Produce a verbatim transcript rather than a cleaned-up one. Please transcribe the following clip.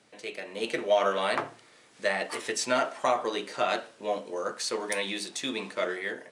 Take a naked water line that, if it's not properly cut, won't work, so we're going to use a tubing cutter here.